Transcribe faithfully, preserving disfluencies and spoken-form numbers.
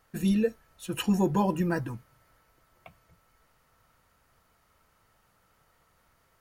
Ville se trouve au bord du Madon.